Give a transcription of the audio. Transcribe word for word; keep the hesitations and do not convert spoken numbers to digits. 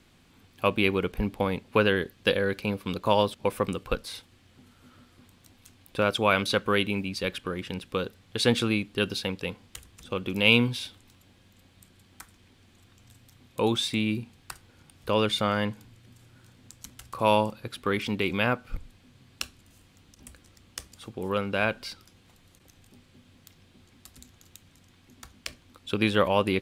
I'll be able to pinpoint whether the error came from the calls or from the puts. So that's why I'm separating these expirations, but essentially they're the same thing. So I'll do names, O C, dollar sign, call, expiration date map. So we'll run that. So these are all the